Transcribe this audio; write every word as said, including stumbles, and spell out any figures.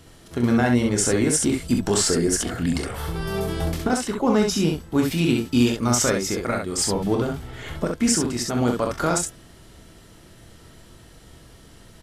поминаниями советских и постсоветских лидеров. Нас легко найти в эфире и на сайте Радио Свобода. Подписывайтесь на мой подкаст